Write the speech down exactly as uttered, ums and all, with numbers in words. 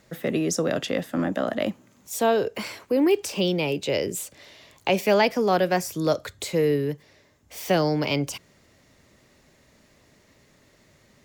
prefer to use a wheelchair for mobility. So when we're teenagers, I feel like a lot of us look to film and t-